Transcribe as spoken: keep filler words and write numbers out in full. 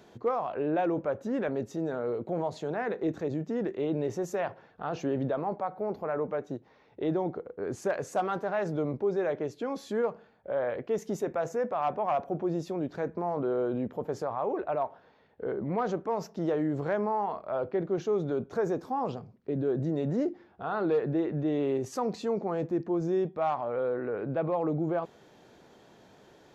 corps, l'allopathie, la médecine euh, conventionnelle est très utile et nécessaire. Hein, je suis évidemment pas contre l'allopathie. Et donc, ça, ça m'intéresse de me poser la question sur euh, qu'est-ce qui s'est passé par rapport à la proposition du traitement de, du professeur Raoul. Alors, euh, moi, je pense qu'il y a eu vraiment euh, quelque chose de très étrange et d'inédit. Hein, les, des, des sanctions qui ont été posées par euh, d'abord le gouvernement.